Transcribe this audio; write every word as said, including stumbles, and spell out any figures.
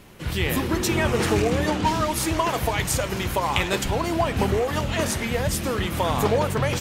Again. The Richie Evans Memorial R O C Modified seventy-five and the Tony White Memorial S B S thirty-five. For more information,